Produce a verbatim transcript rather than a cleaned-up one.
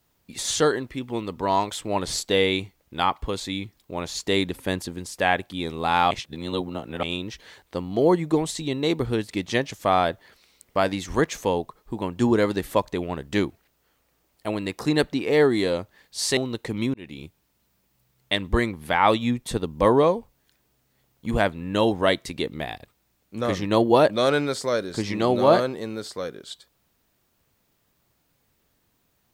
certain people in the Bronx want to stay not pussy, want to stay defensive and staticky and loud, Danilo nothing to change. The more you gonna see your neighborhoods get gentrified by these rich folk who gonna do whatever the fuck they want to do. And when they clean up the area, save the community, and bring value to the borough, you have no right to get mad. Because you know what? None in the slightest. Because you know None what? None in the slightest.